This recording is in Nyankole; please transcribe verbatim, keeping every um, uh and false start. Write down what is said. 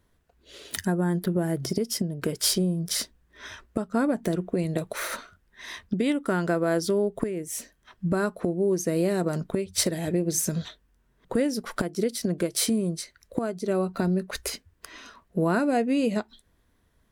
Abantu bagira ekiniga kingi bakaba batarikwenda kufa birukanga baaza ow'okwezi bakubuuza yaaba nikwe kiraabe buzima. Okwezi kukagira ekiniga kingi kwagira wakame kuti waababiiha.